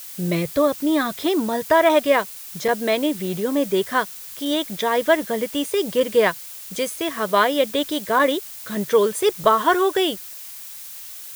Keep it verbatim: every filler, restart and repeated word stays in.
मैं तो अपनी आँखें मलता रह गया जब मैंने वीडियो में देखा कि एक ड्राइवर गलती से गिर गया जिससे हवाई अड्डे की गाड़ी कंट्रोल से बाहर हो गई।